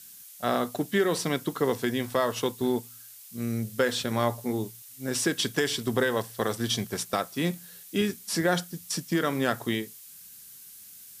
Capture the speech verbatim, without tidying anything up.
А, копирал съм я тук в един файл, защото м- беше малко... не се четеше добре в различните статии. И сега ще цитирам някои